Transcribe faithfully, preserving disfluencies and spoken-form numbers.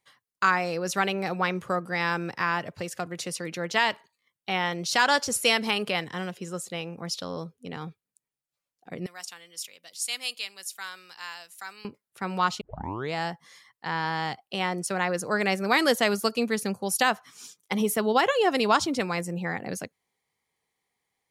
I was running a wine program at a place called Rotisserie Georgette. And shout out to Sam Hankin. I don't know if he's listening or still, you know, or in the restaurant industry, but Sam Hankin was from uh, from from Washington area. Uh, and so when I was organizing the wine list, I was looking for some cool stuff. And he said, well, why don't you have any Washington wines in here? And I was like,